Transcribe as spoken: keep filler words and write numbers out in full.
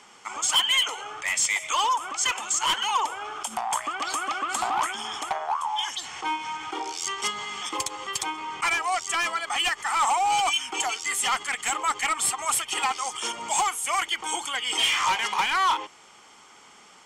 Busan ले लो, पैसे दो से भूसा लो। अरे वो चाय वाले भैया कहाँ हो? जल्दी से आकर गर्मा गर्म समोसे खिला दो, बहुत जोर की भूख लगी है। अरे भाया